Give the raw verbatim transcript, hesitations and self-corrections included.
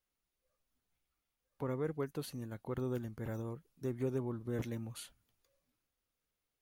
Por haber vuelto sin el acuerdo del emperador, debió devolver Lemos.